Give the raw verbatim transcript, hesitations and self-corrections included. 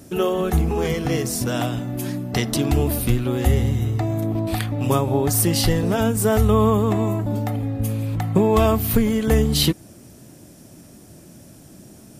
Lodi mwelesa teti mufilwe mwavose shelazalo wafile nshi